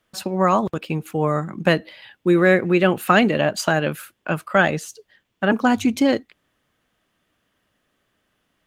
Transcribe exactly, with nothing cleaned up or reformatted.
That's what we're all looking for, but we re- we don't find it outside of, of Christ. But I'm glad you did.